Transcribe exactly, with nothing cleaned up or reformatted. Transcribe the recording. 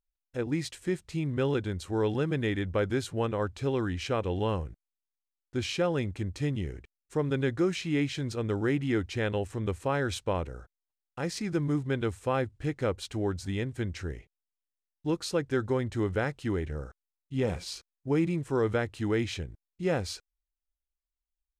At least fifteen militants were eliminated by this one artillery shot alone. The shelling continued. From the negotiations on the radio channel from the fire spotter, I see the movement of five pickups towards the infantry. Looks like they're going to evacuate her. Yes. Waiting for evacuation. Yes.